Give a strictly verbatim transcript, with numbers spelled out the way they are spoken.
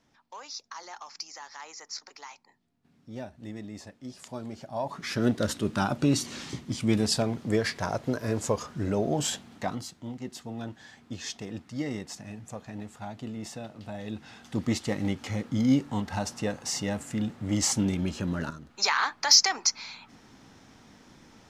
euch alle auf dieser Reise zu begleiten. Ja, liebe Lisa, ich freue mich auch. Schön, dass du da bist. Ich würde sagen, wir starten einfach los, ganz ungezwungen. Ich stelle dir jetzt einfach eine Frage, Lisa, weil du bist ja eine K I und hast ja sehr viel Wissen, nehme ich einmal an. Ja, das stimmt.